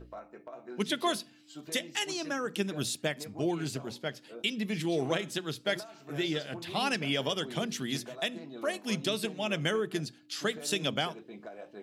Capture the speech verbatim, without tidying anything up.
Which, of course, to any American that respects borders, that respects individual rights, that respects the autonomy of other countries, and frankly doesn't want Americans traipsing about